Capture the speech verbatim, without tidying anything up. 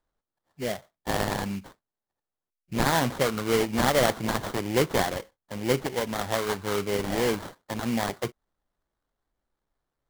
Yeah. And now I'm starting to really, now that I can actually look at it and look at what my heart rate variability is, and I'm like,